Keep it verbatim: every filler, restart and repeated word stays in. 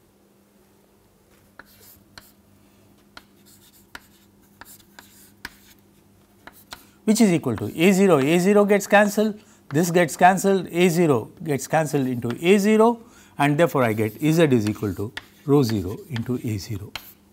which is equal to A zero, A zero gets cancelled, this gets cancelled, A zero gets cancelled into A zero, and therefore, I get Z is equal to rho zero into A zero.